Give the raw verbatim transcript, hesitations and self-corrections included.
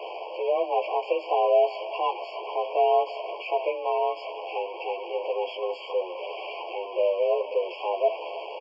Rio has also stores, parks, hotels, shopping malls, and, and international schools, and the road to Sabah.